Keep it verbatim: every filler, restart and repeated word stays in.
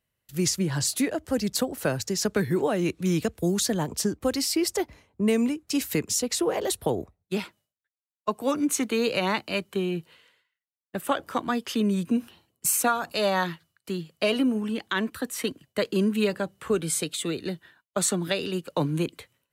Hvis vi har styr på de to første, så behøver vi ikke at bruge så lang tid på det sidste, nemlig de fem seksuelle sprog. Ja, og grunden til det er, at øh, når folk kommer i klinikken, så er det alle mulige andre ting, der indvirker på det seksuelle, og som regel ikke omvendt.